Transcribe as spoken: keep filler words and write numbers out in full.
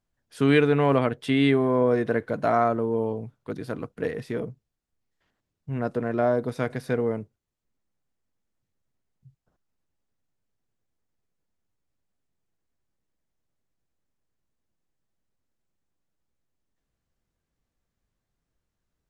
Subir de nuevo los archivos, editar el catálogo, cotizar los precios. Una tonelada de cosas que hacer, weón.